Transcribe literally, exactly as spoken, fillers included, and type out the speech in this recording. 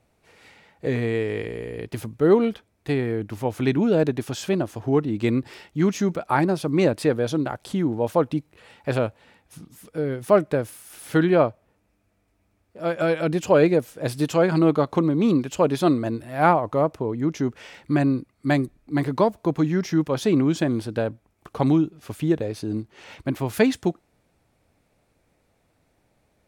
Øh, det er for bøvlet. Det, du får for lidt ud af det, det forsvinder for hurtigt igen. YouTube egner sig mere til at være sådan et arkiv, hvor folk, de, altså, f- øh, folk der følger, og, og, og det tror jeg ikke, altså det tror jeg ikke har noget at gøre kun med min, det tror jeg, det er sådan, man er og gør på YouTube. Man, man, man kan godt gå på YouTube og se en udsendelse, der kom ud for fire dage siden. Men på Facebook,